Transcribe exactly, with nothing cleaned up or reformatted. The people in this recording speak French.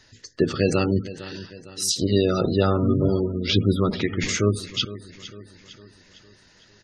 des vrais amis. S'il y a un moment où j'ai besoin de quelque chose,